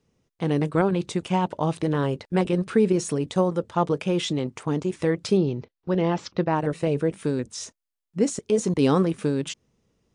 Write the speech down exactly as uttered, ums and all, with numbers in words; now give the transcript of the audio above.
and a Negroni to cap off the night. Meghan previously told the publication in twenty thirteen, when asked about her favorite foods, "This isn't the only food